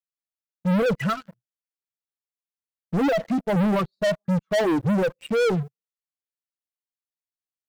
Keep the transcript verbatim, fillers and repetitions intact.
more time. We are people who are self-controlled, who are pure.